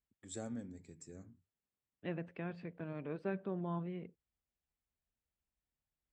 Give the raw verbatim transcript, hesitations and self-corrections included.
Güzel memleket ya. Evet gerçekten öyle. Özellikle o mavi